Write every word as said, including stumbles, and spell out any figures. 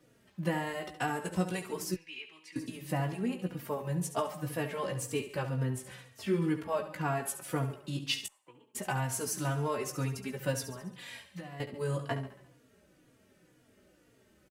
that uh, the public will soon be able to evaluate the performance of the federal and state governments through report cards from each state. Uh, so Selangor is going to be the first one that will un-